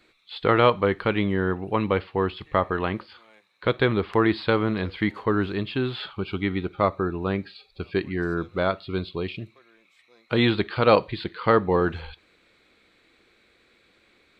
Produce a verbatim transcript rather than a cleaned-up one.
Start out by cutting your one by fours to proper length. Cut them to forty-seven and three quarters inches, which will give you the proper length to fit your bats of insulation. I used a cutout piece of cardboard